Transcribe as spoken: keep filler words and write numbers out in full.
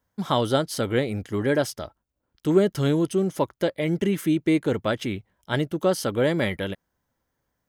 हावजांत सगळें इन्क्लुडेड आसता. तुवें थंय वचून फकत एंट्री फी पे करपाची, आनी तुका सगळें मेळटलें.